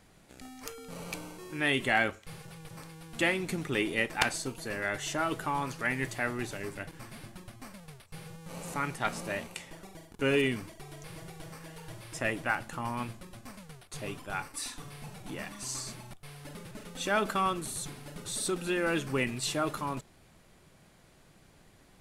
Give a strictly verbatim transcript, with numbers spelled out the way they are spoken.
And there you go. Game completed as Sub-Zero. Shao Kahn's reign of terror is over. Fantastic. Boom. Take that, Kahn. Take that. Yes. Shao Kahn's Sub-Zero's wins. Shao Kahn's